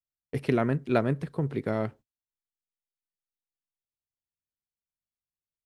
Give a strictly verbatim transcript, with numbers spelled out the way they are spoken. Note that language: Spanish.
Es que la, men- la mente es complicada.